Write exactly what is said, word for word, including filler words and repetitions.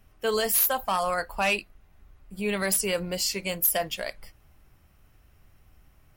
The lists that follow are quite University of Michigan-centric.